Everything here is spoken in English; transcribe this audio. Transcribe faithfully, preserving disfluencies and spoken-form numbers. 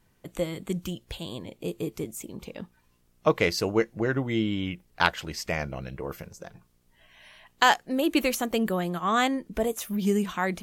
the the deep pain it, it did seem to. Okay, so where where do we actually stand on endorphins then? Uh, maybe there's something going on, but it's really hard to